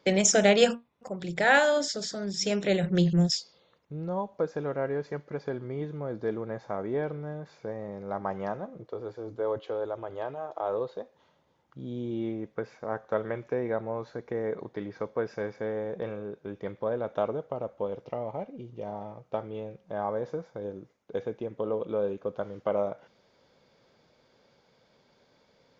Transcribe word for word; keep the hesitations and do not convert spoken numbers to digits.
¿Tenés horarios complicados o son siempre los mismos? No, pues el horario siempre es el mismo, es de lunes a viernes en la mañana, entonces es de ocho de la mañana a doce. Y pues actualmente digamos que utilizo pues ese el, el tiempo de la tarde para poder trabajar y ya también a veces el- ese tiempo lo, lo dedico también para